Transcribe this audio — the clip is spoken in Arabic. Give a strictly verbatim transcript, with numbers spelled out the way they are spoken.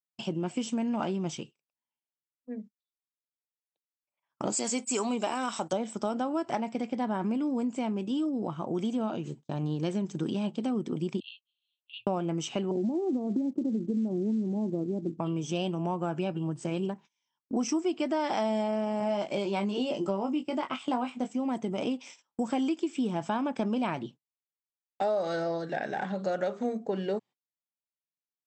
واحد ما فيش منه أي مشاكل. إمم. خلاص يا ستي قومي بقى حضّري الفطار دوّة، أنا كده، كده باعمله وأنتِ اعمليه وهقولي لي رأيِك، يعني لازم تدوقيها كده وتقولي لي حلو والّا مش حلو، وماما جرّبيها كده بالجبنة الرومي، وماما جرّبيها بالبارميجان، وماما جرّبيها بالموتزاريلا، وشوفي كده آآ يعني إيه، جرّبي كده أحلى واحدة فيهم هتبقى إيه، وخليكِ فيها فاهمة، كمّلي عليها. آه، آه، لأ، لأ هاجرّبهم كلّهم.